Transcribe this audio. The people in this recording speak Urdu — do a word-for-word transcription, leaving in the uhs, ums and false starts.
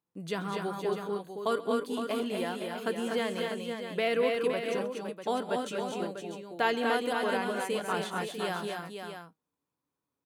جہاں وہ خود اور ان کی اہلیہ خدیجہ نے بیروٹ کے بچوں اور بچیوں کو تعلیمات قرآنی سے آشنا کیا۔